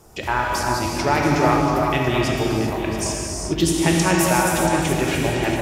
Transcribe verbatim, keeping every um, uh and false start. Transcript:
apps using drag and drop and reusable components, which is ten times faster than traditional hand